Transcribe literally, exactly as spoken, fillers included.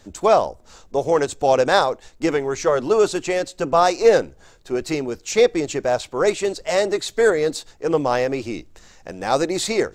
twelve. The Hornets bought him out, giving Rashard Lewis a chance to buy in to a team with championship aspirations and experience in the Miami Heat. And now that he's here,